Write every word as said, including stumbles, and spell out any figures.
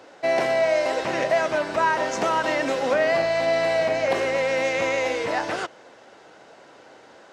Everybody's running away.